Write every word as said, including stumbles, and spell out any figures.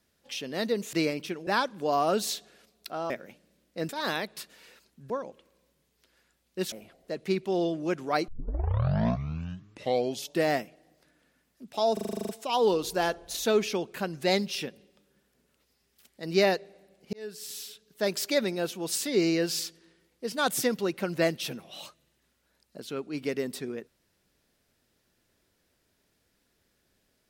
And in the ancient, that was uh, Mary. In fact, the world. This way that people would write Paul's day. And Paul follows that social convention. And yet, his Thanksgiving, as we'll see, is, is not simply conventional. That's what we get into it.